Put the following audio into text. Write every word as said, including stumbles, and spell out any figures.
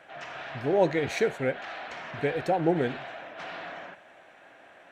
We're all getting shit for it, but at that moment,